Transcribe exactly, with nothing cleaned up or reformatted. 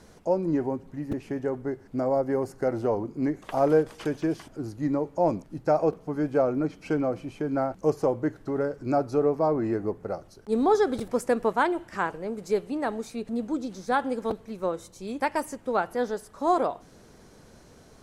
On niewątpliwie siedziałby na ławie oskarżonych, ale przecież zginął on. I ta odpowiedzialność przenosi się na osoby, które nadzorowały jego pracę. Nie może być w postępowaniu karnym, gdzie wina musi nie budzić żadnych wątpliwości, taka sytuacja, że skoro